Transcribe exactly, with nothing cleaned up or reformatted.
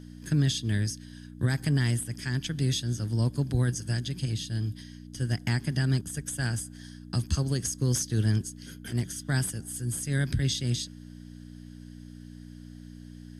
Commissioners recognize the contributions of local boards of education to the academic success of public school students and express its sincere appreciation